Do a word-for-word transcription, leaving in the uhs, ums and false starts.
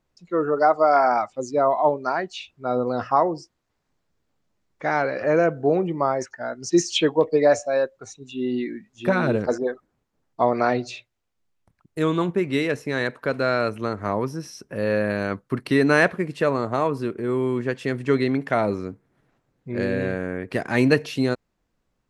que eu jogava, fazia all night na Lan House. Cara, era bom demais, cara. Não sei se chegou a pegar essa época, assim, de, de cara, fazer all night. Eu não peguei, assim, a época das Lan Houses, é... porque na época que tinha Lan House, eu já tinha videogame em casa. Hum. É... Que ainda tinha